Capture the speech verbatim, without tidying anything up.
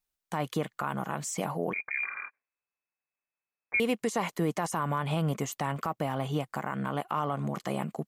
tai kirkkaan oranssia huulia. Iivi pysähtyi tasaamaan hengitystään kapealle hiekkarannalle aallonmurtajan kupeessa.